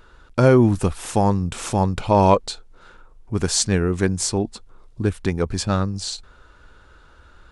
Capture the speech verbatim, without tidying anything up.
Oh, the fond, fond heart! With a sneer of insult, lifting up his hands.